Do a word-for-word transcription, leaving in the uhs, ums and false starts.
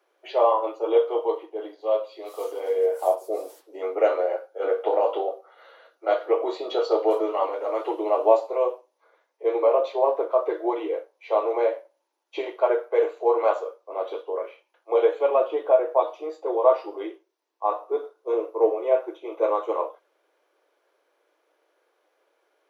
Și înțeleg că vă fidelizați încă de acum, din vreme, electoratul. Mi-ar fi plăcut sincer să văd în amendamentul dumneavoastră enumerat și o altă categorie, și anume cei care performează în acest oraș. Mă refer la cei care fac cinste orașului, atât în România cât și internațional.